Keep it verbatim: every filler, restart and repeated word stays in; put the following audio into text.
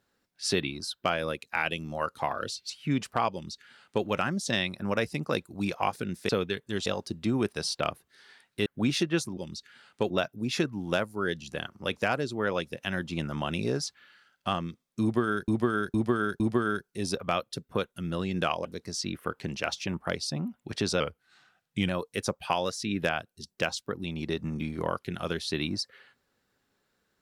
cities by like adding more cars. It's huge problems. But what I'm saying, and what I think like we often fail, so there, there's fail to do with this stuff, is we should just, but let, we should leverage them. Like that is where like the energy and the money is. Um, Uber, Uber, Uber, Uber is about to put a million dollar advocacy for congestion pricing, which is a, you know, it's a policy that is desperately needed in New York and other cities.